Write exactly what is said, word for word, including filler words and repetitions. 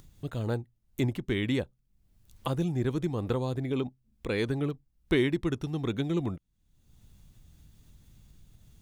കാണാൻ എനിക്ക് പേടിയാ. അതിൽ നിരവധി മന്ത്രവാദിനികളും പ്രേതങ്ങളും പേടിപ്പെടുത്തുന്ന മൃഗങ്ങളുമുണ്ട്.